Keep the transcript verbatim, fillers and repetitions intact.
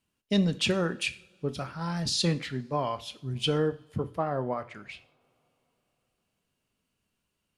In the church was a high sentry boss reserved for fire watchers.